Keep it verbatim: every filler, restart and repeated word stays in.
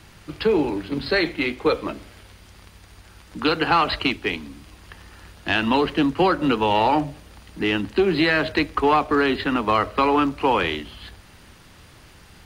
Tools and safety equipment, good housekeeping, and most important of all, the enthusiastic cooperation of our fellow employees.